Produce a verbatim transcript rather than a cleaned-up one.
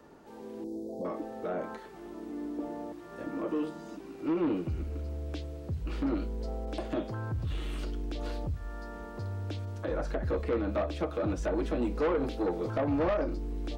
But like the models, mm. Hey, that's crack cocaine and dark chocolate on the side. Which one you going for? Come on.